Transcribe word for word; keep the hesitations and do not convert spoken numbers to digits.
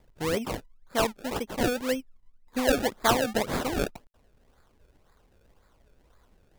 "Pig?" cried Pussy coldly. "Who is it followed but sheep?"